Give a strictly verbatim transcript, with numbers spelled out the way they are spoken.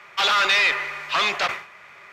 अल्लाह ने हम तब